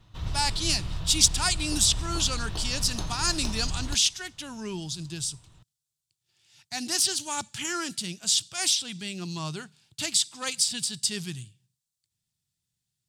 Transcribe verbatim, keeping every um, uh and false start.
back in. She's tightening the screws on her kids and binding them under stricter rules and discipline. And this is why parenting, especially being a mother, takes great sensitivity.